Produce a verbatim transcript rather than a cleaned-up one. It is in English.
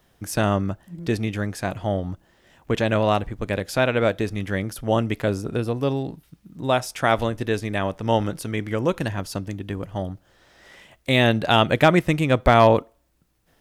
some mm-hmm. Disney drinks at home, which I know a lot of people get excited about Disney drinks. One, because there's a little less traveling to Disney now at the moment, so maybe you're looking to have something to do at home. And um, it got me thinking about